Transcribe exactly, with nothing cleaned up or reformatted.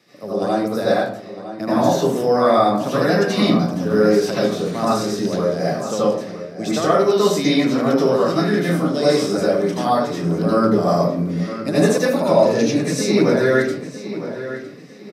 aligned with that, and also for, um, for entertainment and various types of processes like that. So we started with those themes and went to over a hundred different places that we've talked to and learned about. And, and it's difficult, as you can see, with very